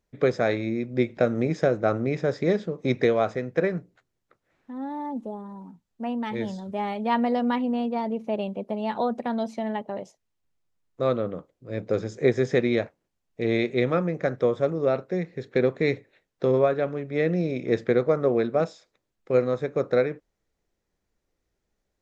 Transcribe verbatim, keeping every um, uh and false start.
Pues ahí dictan misas, dan misas y eso, y te vas en tren. Ah, ya, me imagino, Es, ya, ya me lo imaginé ya diferente, tenía otra noción en la cabeza. no, no, no. Entonces, ese sería. Eh, Emma, me encantó saludarte. Espero que todo vaya muy bien y espero cuando vuelvas podernos encontrar y